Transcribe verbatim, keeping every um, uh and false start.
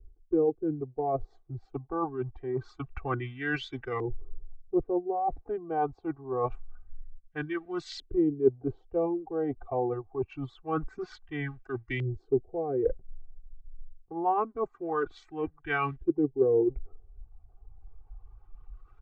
built into Boston's suburban taste of twenty years ago, with a lofty mansard roof, and it was painted the stone gray color which was once esteemed for being so quiet. The lawn before it sloped down to the road,